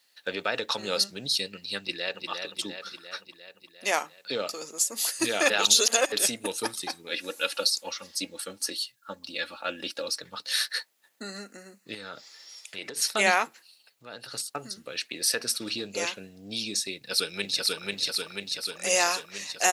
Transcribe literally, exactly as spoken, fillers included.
Weil wir beide kommen mhm. ja aus München und hier haben die Läden die Läden die Läden die Läden die Läden die Läden ja, ja, so ist es. Ja, wir haben jetzt sieben Uhr fünfzig sogar. Ich wurde öfters auch schon sieben Uhr fünfzig, haben die einfach alle Lichter ausgemacht. Mhm, ja, nee, das fand ja. ich, war interessant mhm. zum Beispiel. Das hättest du hier in Deutschland ja. nie gesehen. Also in München, also in München, also in München, also in München, ja. also in München. Also